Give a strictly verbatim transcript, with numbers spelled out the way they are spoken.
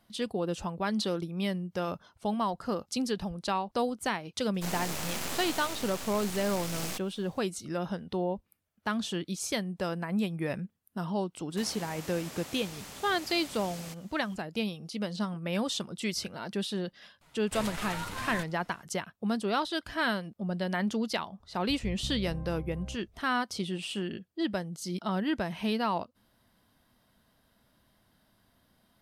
之国的闯关者里面的冯茂克、金子统昭都在这个名单里面，所以当时的 Pro Zero 呢就是汇集了很多当时一线的男演员，然后组织起来的一个电影。虽然这种不良仔电影基本上没有什么剧情啦，就是就是专门看看人家打架，我们主要是看我们的男主角小栗旬饰演的元志，他其实是日本籍呃日本黑道